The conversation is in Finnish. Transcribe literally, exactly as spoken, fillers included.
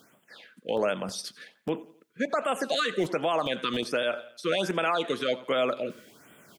olemassa. Mutta hypätään sitten aikuisten valmentamiseen. Sun ensimmäinen aikuisjoukko oli